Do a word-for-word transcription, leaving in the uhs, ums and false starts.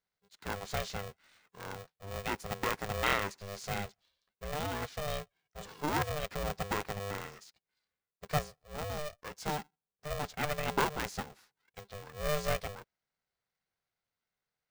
this conversation, um, when we get to the back of the mask, and he says, immediately it was hard for me to come out the back of the mask, because really, I told pretty much everything about myself, and through my music, and my